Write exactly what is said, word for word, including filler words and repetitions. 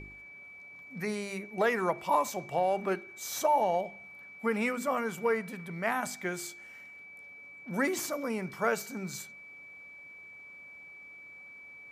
the later Apostle Paul, but Saul, when he was on his way to Damascus, recently in Preston's